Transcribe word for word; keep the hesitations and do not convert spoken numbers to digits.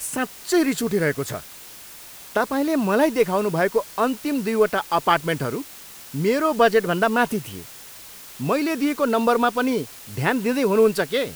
साँच्चै रिस उठिरहेको छ। तपाईँले मलाई देखाउनु भएको अन्तिम दुईवटा अपार्टमेन्टहरू मेरो बजेटभन्दा माथि थिए। मैले दिएको नम्बरमा पनि ध्यान दिँदै हुनुहुन्छ के?